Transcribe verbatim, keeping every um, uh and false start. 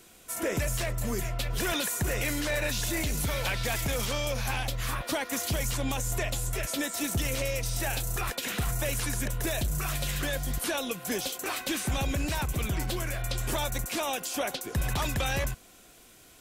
That's equity, real estate in Medellin. I got the hood hot, crackers tracing my steps. Snitches get headshot, faces of death. Banned from television, this my monopoly. Private contractor, I'm buying